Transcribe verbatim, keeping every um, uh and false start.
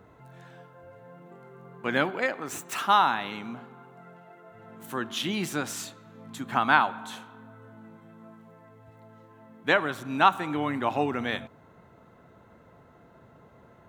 But it was time for Jesus to come out. There was nothing going to hold him in.